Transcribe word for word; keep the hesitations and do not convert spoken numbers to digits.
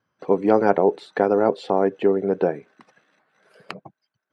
A group of young adults gather outside during the day.